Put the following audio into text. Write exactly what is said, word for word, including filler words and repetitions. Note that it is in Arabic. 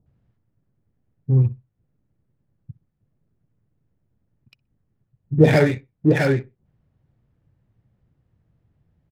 مم. دي حقيقة دي حقيقة.